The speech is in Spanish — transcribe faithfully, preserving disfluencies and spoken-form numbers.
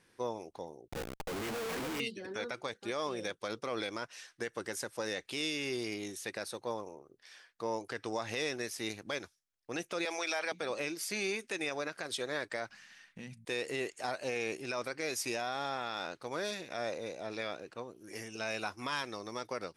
con, con, con, con Lima Y María, ya toda esta no, cuestión, y ok. después el problema, después que él se fue de aquí, se casó con, con que tuvo a Génesis, bueno, una historia muy larga, pero él sí tenía buenas canciones acá. Este, eh, a- eh, y la otra que decía, ¿cómo es? Ah, eh, a leva- ¿cómo? Eh, la de las manos, no me acuerdo.